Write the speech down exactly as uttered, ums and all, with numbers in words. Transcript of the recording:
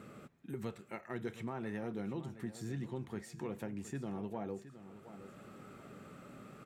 le, votre, un document à l'intérieur d'un autre, vous pouvez utiliser l'icône proxy pour le faire glisser d'un endroit à l'autre.